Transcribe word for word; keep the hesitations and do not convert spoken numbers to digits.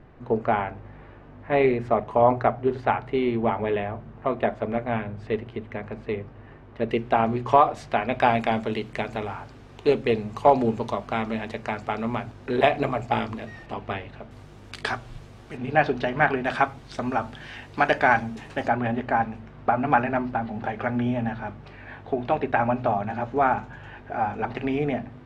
โครงการให้สอดคล้องกับยุทธศาสตร์ที่วางไว้แล้วนอกจากสำนักงานเศรษฐกิจการเกษตรจะติดตามวิเคราะห์สถานการณ์การผลิตการตลาดเพื่อเป็นข้อมูลประกอบการบริหารจัดการปาล์มน้ำมันและน้ำมันปาล์มเนี่ยต่อไปครับครับเป็นที่น่าสนใจมากเลยนะครับสำหรับมาตรการในการบริหารจัดการปาล์มน้ำมันและน้ำมันปาล์มของไทยครั้งนี้นะครับคงต้องติดตามกันต่อนะครับว่าหลังจากนี้เนี่ย